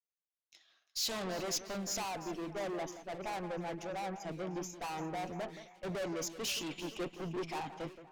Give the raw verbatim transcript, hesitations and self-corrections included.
Sono responsabili della stragrande maggioranza degli standard e delle specifiche pubblicate.